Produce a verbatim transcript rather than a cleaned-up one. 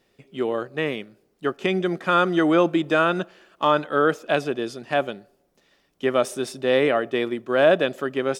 your name. Your kingdom come, your will be done on earth as it is in heaven. Give us this day our daily bread, and forgive us